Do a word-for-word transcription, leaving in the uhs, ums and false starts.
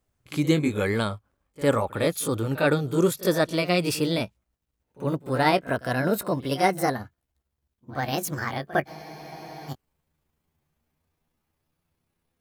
कितें बिगडलां तें रोखडेंच सोदून काडून दुरुस्त जातलें काय दिशिल्लें, पूण पुराय प्रकरणूच कॉम्प्लिकेट जालां. बरेंच म्हारग पडटलें.